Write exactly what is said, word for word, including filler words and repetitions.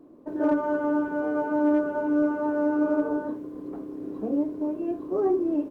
可以可以可以